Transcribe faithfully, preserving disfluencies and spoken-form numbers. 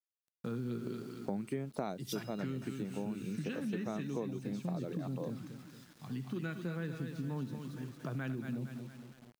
红军在四川的连续进攻引起了四川各路军阀的联合。Les taux d'intérêt, effectivement, ils ont pas mal augmenté.